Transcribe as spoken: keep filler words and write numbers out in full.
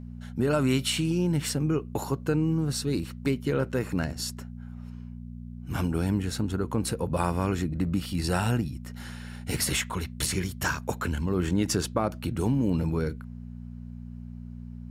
byla větší, než jsem byl ochoten ve svých pěti letech nést. Mám dojem, že jsem se dokonce obával, že kdybych jí zahlíd, jak ze školy přilítá oknem ložnice zpátky domů, nebo jak